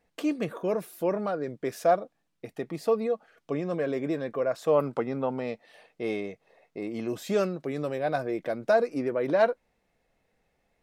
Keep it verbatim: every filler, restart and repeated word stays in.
¿Qué mejor forma de empezar este episodio poniéndome alegría en el corazón, poniéndome eh, eh, ilusión, poniéndome ganas de cantar y de bailar?